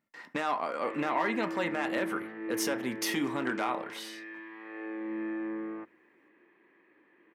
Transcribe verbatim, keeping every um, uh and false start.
Now, now, are you going to play Matt Every at seven thousand two hundred dollars?